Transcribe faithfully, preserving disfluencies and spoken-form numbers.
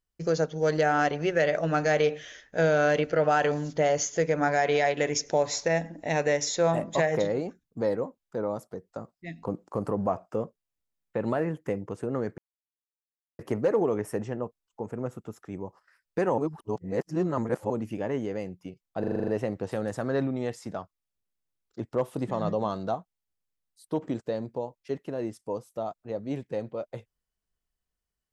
di cosa tu voglia rivivere o magari eh, riprovare un test che magari hai le risposte e adesso, Eh, cioè, tu- ok, vero, però aspetta, sì. con- controbatto. Fermare il tempo, secondo me, perché è vero quello che stai dicendo, confermo e sottoscrivo, però ho avuto per modificare gli eventi. Ad esempio, se è un esame dell'università, il prof ti fa una Mhm. domanda, stoppi il tempo, cerchi la risposta, riavvii il tempo e